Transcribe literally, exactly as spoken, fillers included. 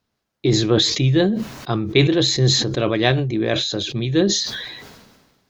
És bastida amb pedres sense treballar en diverses mides,